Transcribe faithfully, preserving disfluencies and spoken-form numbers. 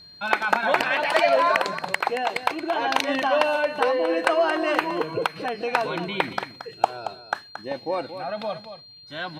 जय फोर जय